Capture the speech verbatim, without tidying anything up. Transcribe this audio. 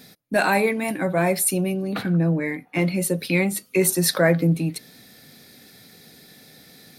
The Iron Man arrives seemingly from nowhere, and his appearance is described in detail.